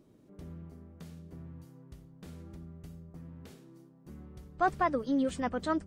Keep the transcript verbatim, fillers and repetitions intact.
Podpadł im już na początku